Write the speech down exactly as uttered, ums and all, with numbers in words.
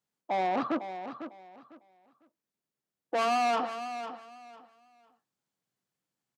어. 와.